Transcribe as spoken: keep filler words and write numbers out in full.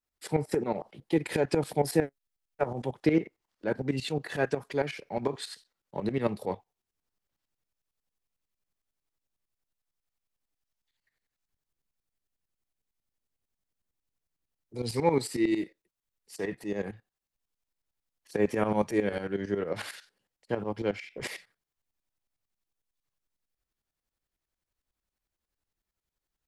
Français, non. Quel créateur français a remporté la compétition Creator Clash en boxe en deux mille vingt-trois? Dans ce moment où c'est ça a été, heu, ça a été inventé, heu, le jeu là. Creator Clash.